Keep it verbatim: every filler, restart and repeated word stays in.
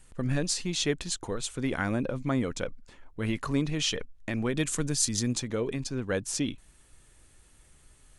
From hence he shaped his course for the island of Mayotta, where he cleaned his ship and waited for the season to go into the Red Sea.